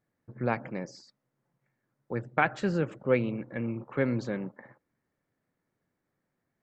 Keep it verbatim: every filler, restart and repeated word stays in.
blackness, with patches of green and crimson